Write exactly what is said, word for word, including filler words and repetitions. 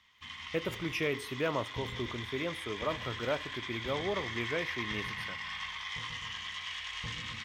Это включает в себя Московскую конференцию в рамках графика переговоров в ближайшие месяцы.